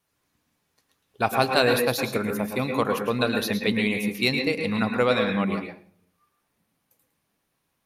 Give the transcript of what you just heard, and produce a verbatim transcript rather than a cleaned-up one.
La falta de esta sincronización corresponde al desempeño ineficiente en una prueba de memoria.